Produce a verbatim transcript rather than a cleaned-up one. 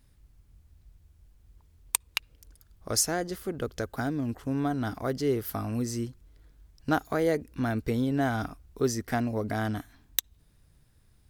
Ɔsaagyefo Doctor Kwame Nkrumah na ɔgye fanwuzi na ɔyɛ mampanyin a ozikan wɔ Ghana.